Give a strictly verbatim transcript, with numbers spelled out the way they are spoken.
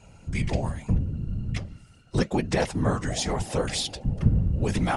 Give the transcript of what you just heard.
Be boring. Liquid Death murders your thirst with mouth.